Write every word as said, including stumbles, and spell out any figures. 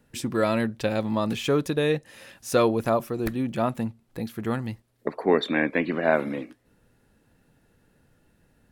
Super honored to have him on the show today. So without further ado, Jonathan, thanks for joining me. Of course, man. Thank you for having me.